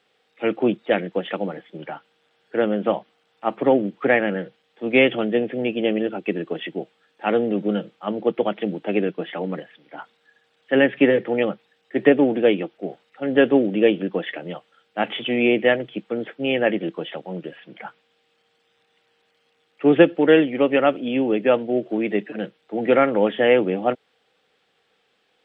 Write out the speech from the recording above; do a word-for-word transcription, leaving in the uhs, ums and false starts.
결코 잊지 않을 것이라고 말했습니다. 그러면서 앞으로 우크라이나는 두 개의 전쟁 승리 기념일을 갖게 될 것이고 다른 누구는 아무것도 갖지 못하게 될 것이라고 말했습니다. 젤렌스키 대통령은 그때도 우리가 이겼고 현재도 우리가 이길 것이라며 나치주의에 대한 기쁜 승리의 날이 될 것이라고 강조했습니다. 조셉 보렐 유럽연합 이유 외교안보 고위 대표는 동결한 러시아의 외환